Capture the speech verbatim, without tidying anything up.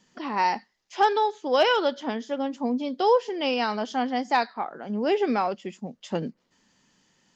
开，川东所有的城市跟重庆都是那样的上山下坎的，你为什么要去重成？